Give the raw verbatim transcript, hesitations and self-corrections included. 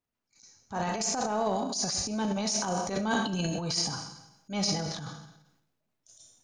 Per aquesta raó s'estimen més el terme lingüista, més neutre.